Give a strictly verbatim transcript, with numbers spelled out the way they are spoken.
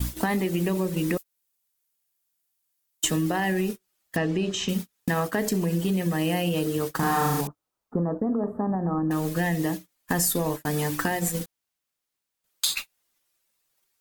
vipande vidogo vidogo, chumbari, kabichi na wakati mwingine mayai yaliyokaangwa. Kinapendwa sana na Wanauganda, haswa wafanyakazi